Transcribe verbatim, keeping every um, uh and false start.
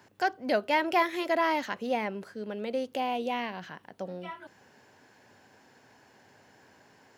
ก็เดี๋ยวแก้มแก้ให้ก็ได้ค่ะพี่แยมคือมันไม่ได้แก้ยากอะค่ะตรง